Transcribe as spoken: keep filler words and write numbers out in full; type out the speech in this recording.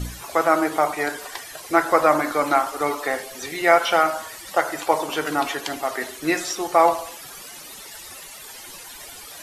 Wkładamy papier, nakładamy go na rolkę zwijacza w taki sposób, żeby nam się ten papier nie zsuwał.